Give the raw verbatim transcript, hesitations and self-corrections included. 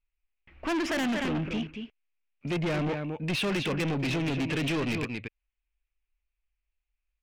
Quando saranno pronti? Vediamo, di solito abbiamo bisogno di tre giorni per...